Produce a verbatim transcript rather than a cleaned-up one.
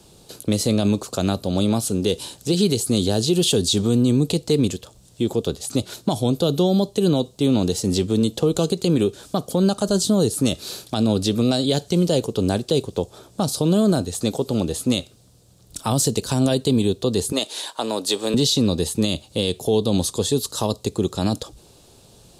目線が向くかなと思いますんで、ぜひですね、矢印を自分に向けてみるということですね。まあ本当はどう思ってるのっていうのをですね、自分に問いかけてみる。まあこんな形のですね、あの自分がやってみたいこと、なりたいこと、まあそのようなですね、こともですね、合わせて考えてみるとですね、あの自分自身のですね、えー、行動も少しずつ変わってくるかなと